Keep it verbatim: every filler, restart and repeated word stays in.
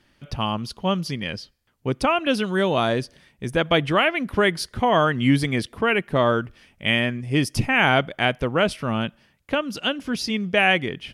Tom's clumsiness. What Tom doesn't realize is that by driving Craig's car and using his credit card and his tab at the restaurant comes unforeseen baggage.